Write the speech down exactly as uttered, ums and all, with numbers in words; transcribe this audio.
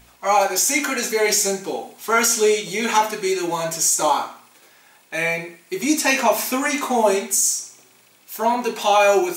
Alright, the secret is very simple. Firstly, you have to be the one to start. And if you take off three coins from the pile with